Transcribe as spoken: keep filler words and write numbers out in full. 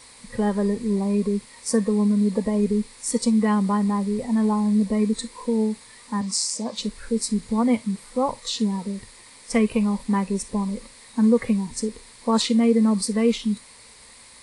"A clever little lady," said the woman with the baby, sitting down by Maggie and allowing the baby to crawl. "And such a pretty bonnet and frock," she added, taking off Maggie's bonnet and looking at it, while she made an observation